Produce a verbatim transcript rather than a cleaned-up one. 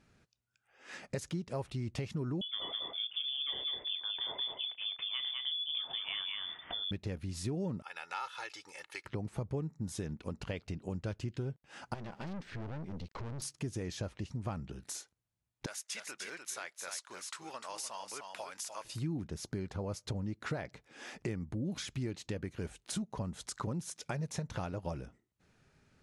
Es geht auf die Technologie mit der Vision einer nachhaltigen Entwicklung verbunden sind und trägt den Untertitel »Eine Einführung in die Kunst gesellschaftlichen Wandels«. Das Titelbild zeigt das Skulpturenensemble Points of View des Bildhauers Tony Cragg. Im Buch spielt der Begriff Zukunftskunst eine zentrale Rolle.